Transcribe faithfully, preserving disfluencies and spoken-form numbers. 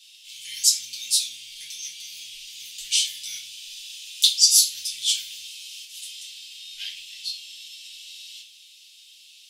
If you guys haven't done so, hit the like button. I would appreciate that. Subscribe to the channel. Thank you.